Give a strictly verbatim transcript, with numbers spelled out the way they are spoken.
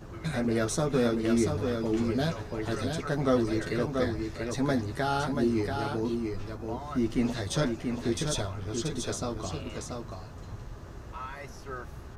係咪又收到有議員嘅報言咧？係提出根據會議記錄嘅。請問而家議員有冇意見提出？意見提出場有需要嘅修改？